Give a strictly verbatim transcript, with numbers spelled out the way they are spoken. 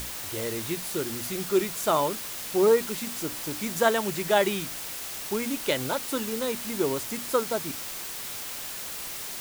गॅरेजींत servicing करीत सावन पळय कशी चकचकीत जाल्या म्हजी गाडी. पयलीं केन्नाच चल्ली ना इतली वेवस्थीत चलता ती.